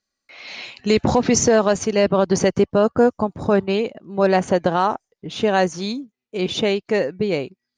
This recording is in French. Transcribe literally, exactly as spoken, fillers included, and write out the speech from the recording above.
Les professeurs célèbres de cette époque comprenaient Molla Sadra, Shirazi et Cheikh Behi.